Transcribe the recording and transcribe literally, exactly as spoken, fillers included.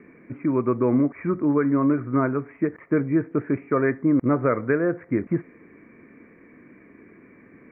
Wróciło do domu. Wśród uwolnionych znalazł się czterdziestosześcioletni Nazar Delecki.